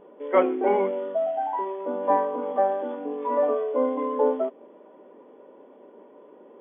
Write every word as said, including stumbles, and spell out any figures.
Because food.